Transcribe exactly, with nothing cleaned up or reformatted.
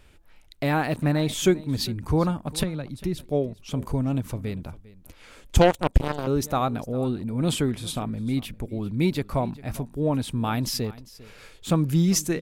er, at man er i sync med sine kunder og taler i det sprog, som kunderne forventer. Torsten og Per lavede i starten af året en undersøgelse sammen med mediebureauet Mediacom af forbrugernes mindset, som viste,